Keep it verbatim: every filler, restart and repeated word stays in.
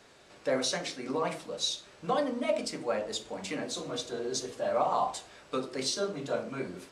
They're essentially lifeless. Not in a negative way at this point, you know, it's almost as if they're art, but they certainly don't move.